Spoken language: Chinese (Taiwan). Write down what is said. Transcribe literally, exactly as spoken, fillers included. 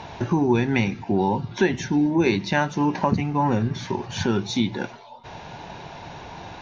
此户为美国最初为加州淘金工人所设计的。